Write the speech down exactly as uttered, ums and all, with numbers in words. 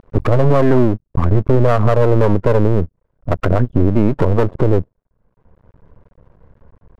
దుకాణం వాళ్ళు పాడైపోయిన ఆహారాలను అమ్ముతారని అక్కడ ఏది కొనదలుచుకోలేదు.